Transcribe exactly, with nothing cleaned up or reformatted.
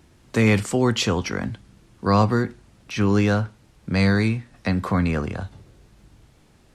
They had four children: Robert, Julia, Mary, and Cornelia.